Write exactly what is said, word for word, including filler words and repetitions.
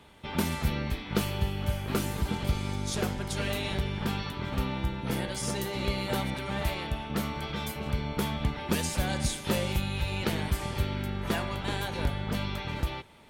Jump a train in a city of the rain. We're such fate that would matter.